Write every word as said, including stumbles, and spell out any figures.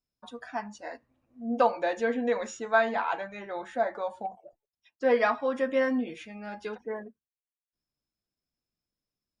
就看起来你懂的，就是那种西班牙的那种帅哥风格。对，然后这边的女生呢，就是